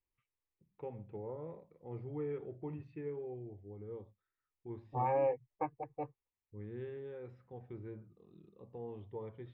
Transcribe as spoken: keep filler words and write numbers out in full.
comme toi. On jouait aux policiers, aux voleurs aussi. Ouais, Oui, ce qu'on faisait. Attends, je dois réfléchir.